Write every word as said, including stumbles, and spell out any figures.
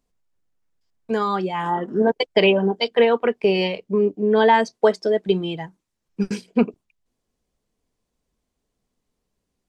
No, ya, no te creo, no te creo porque mm, no la has puesto de primera.